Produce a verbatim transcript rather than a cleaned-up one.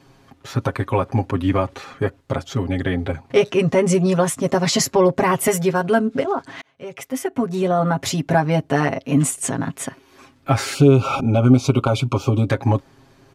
se tak jako letmo podívat, jak pracují někde jinde. Jak intenzivní vlastně ta vaše spolupráce s divadlem byla? Jak jste se podílel na přípravě té inscenace? Asi nevím, jestli dokážu posoudit, jak moc